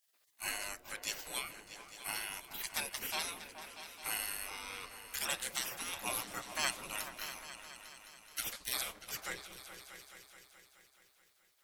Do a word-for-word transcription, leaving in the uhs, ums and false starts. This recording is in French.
Côté fois, pour certaines personnes, pour la plupart ont un peu peur de leur